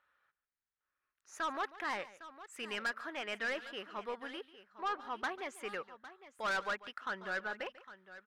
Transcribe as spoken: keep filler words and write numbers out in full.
চমৎকাৰ চিনেমাখন এনেদৰে শেষ হ'ব বুলি মই ভবাই নাছিলো পৰৱৰ্তী খণ্ডৰ বাবে